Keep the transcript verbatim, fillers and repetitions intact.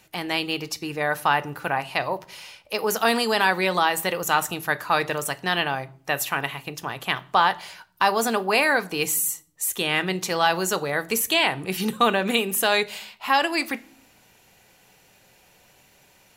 and they needed to be verified and could I help? It was only when I realised that it was asking for a code that I was like, no, no, no, that's trying to hack into my account. But I wasn't aware of this scam until I was aware of this scam, if you know what I mean. So how do we... Pre-